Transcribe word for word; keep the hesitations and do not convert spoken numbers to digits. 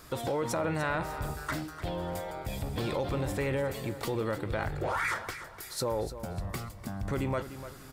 The forward side in half, when you open the fader, you pull the record back. So, pretty much